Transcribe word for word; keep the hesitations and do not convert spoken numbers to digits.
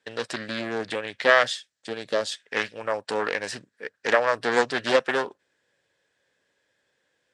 en este libro Johnny Cash. Johnny Cash es un autor, en ese, era un autor de autoayuda, pero